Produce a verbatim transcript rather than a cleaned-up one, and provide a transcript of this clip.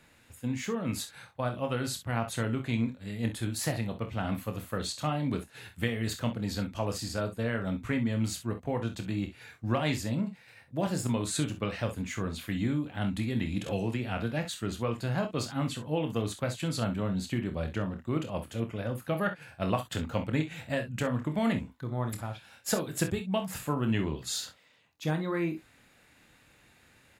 with insurance, while others perhaps are looking into setting up a plan for the first time, with various companies and policies out there and premiums reported to be rising. What is the most suitable health insurance for you, and do you need all the added extras? Well, to help us answer all of those questions, I'm joined in the studio by Dermot Good of Total Health Cover, a Lockton company. Uh, Dermot, good morning. Good morning, Pat. So it's a big month for renewals. January